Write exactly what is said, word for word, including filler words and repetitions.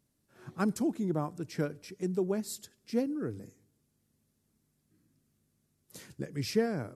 I'm talking about the church in the West generally. Let me share